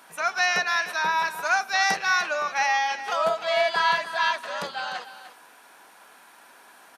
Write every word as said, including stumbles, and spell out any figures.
Sauvez l'Alsace, sauvez la Lorraine, sauvez l'Alsace, sauvez